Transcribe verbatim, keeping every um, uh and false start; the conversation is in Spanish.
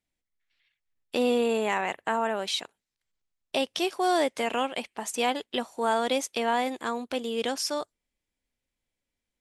Eh, a ver, ahora voy yo. ¿En qué juego de terror espacial los jugadores evaden a un peligroso